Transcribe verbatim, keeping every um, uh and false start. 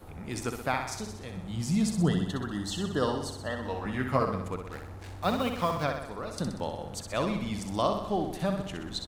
is the fastest and easiest way to reduce your bills and lower your carbon footprint. Unlike compact fluorescent bulbs, L E Ds love cold temperatures